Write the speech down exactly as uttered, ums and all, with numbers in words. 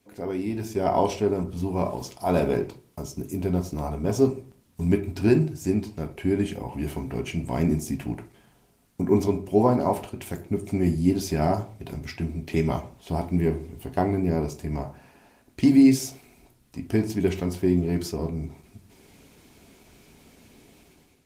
aber jedes Jahr Aussteller und Besucher aus aller Welt. Das ist eine internationale Messe. Und mittendrin sind natürlich auch wir vom Deutschen Weininstitut. Und unseren Prowein-Auftritt verknüpfen wir jedes Jahr mit einem bestimmten Thema. So hatten wir im vergangenen Jahr das Thema Piwis, die pilzwiderstandsfähigen Rebsorten,